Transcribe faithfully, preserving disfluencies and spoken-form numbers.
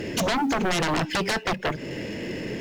Van tornar a Àfrica per portar